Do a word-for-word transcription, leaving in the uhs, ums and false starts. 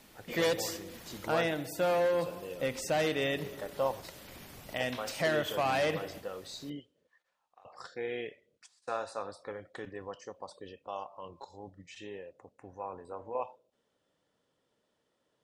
Good. I am so excited and terrified. Après, ça, ça reste quand même que des voitures parce que j'ai pas un gros budget pour pouvoir les avoir.